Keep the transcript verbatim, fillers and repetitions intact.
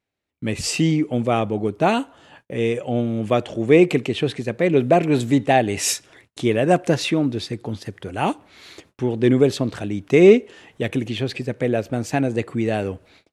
Mais si on va à Bogota, eh, on va trouver quelque chose qui s'appelle los barrios vitales, qui est l'adaptation de ces concepts-là pour de nouvelles centralités. Il y a quelque chose qui s'appelle las manzanas de cuidado,